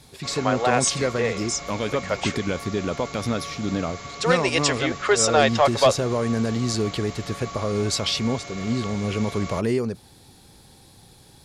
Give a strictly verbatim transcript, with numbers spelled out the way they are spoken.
Fixer le montant qu'il a validé. Encore une fois, côté de la Fédé de la Porte, personne n'a su donner la réponse. During the interview, Chris and I talked about. Il était censé avoir une analyse qui avait été faite par Serge Simon. Cette analyse, on n'a jamais entendu parler. On est